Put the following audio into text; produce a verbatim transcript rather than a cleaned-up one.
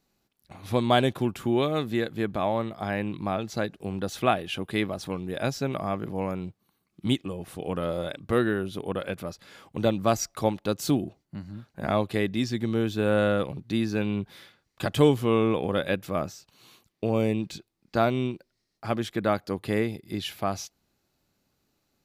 von meiner Kultur, wir, wir bauen eine Mahlzeit um das Fleisch. Okay, was wollen wir essen? Ah, wir wollen Meatloaf oder Burgers oder etwas. Und dann, was kommt dazu? Mhm. Ja, okay, diese Gemüse und diesen Kartoffel oder etwas. Und dann habe ich gedacht, okay, ich faste